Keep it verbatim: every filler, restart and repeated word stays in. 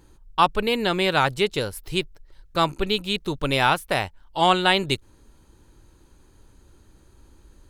अपने नमें राज्य च स्थित कंपनी गी तुप्पने आस्तै ऑनलाइन दिक्खो।